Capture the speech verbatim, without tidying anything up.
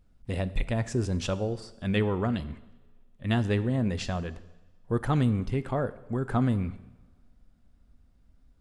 They had pickaxes and shovels, and they were running. And as they ran, they shouted, "We're coming, take heart, we're coming."